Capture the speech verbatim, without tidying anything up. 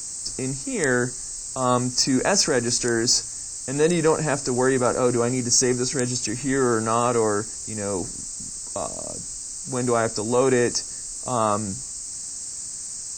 in here um, to S registers, and then you don't have to worry about, oh, do I need to save this register here or not, or, you know, uh, when do I have to load it? Um,